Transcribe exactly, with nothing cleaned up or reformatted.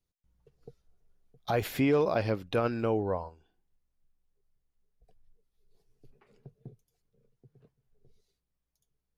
I feel I have done no wrong.